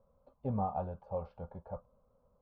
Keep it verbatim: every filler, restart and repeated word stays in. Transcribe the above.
Immer alle Zollstöcke kapp